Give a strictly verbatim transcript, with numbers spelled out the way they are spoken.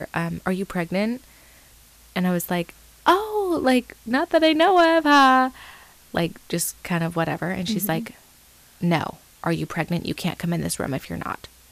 um, are you pregnant? And I was like, oh, like, not that I know of, huh? Like, just kind of whatever. And she's mm-hmm. like, no, are you pregnant? You can't come in this room if you're not.